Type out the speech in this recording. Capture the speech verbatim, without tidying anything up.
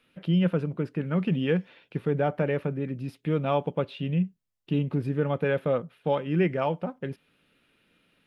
Anakin a fazer uma coisa que ele não queria, que foi dar a tarefa dele de espionar o Palpatine, que inclusive era uma tarefa fo- ilegal, tá? Ele